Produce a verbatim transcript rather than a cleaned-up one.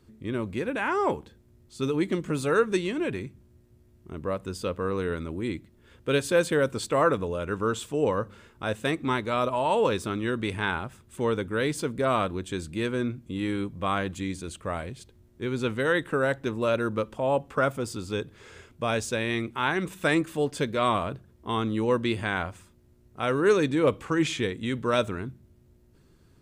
You know, get it out so that we can preserve the unity. I brought this up earlier in the week. But it says here at the start of the letter, verse four, I thank my God always on your behalf for the grace of God which is given you by Jesus Christ. It was a very corrective letter, but Paul prefaces it by saying, I'm thankful to God on your behalf. I really do appreciate you, brethren.